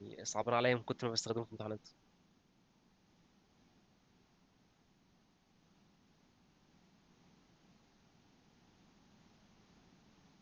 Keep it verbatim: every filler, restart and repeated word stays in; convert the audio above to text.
صعبان عليا من كتر ما بستخدمه في امتحانات.